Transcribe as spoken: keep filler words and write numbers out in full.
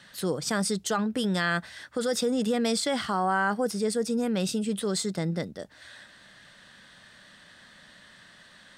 做，像是装病啊，或者说前几天没睡好啊，或直接说今天没兴趣做事等等的。